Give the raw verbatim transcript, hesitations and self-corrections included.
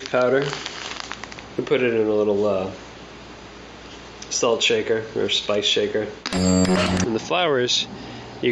powder. We put it in a little uh, salt shaker or spice shaker. And the flowers,